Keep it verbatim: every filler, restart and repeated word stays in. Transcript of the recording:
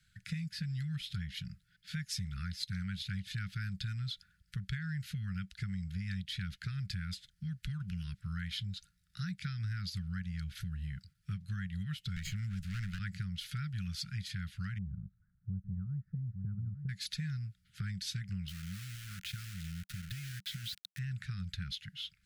Kinks in your station, fixing ice-damaged H F antennas, preparing for an upcoming V H F contest, or portable operations, I COM has the radio for you. Upgrade your station with one of I COM's fabulous H F radio. With the I C seventy-six ten, faint signals are no longer challenging for D Xers and contesters.